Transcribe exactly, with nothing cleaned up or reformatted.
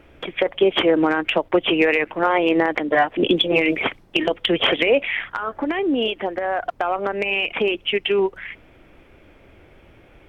Kitapkeche moran chokpo chigore kuna ina tanda engineering ilop tu chire kuna ni tanda tawangame se chutu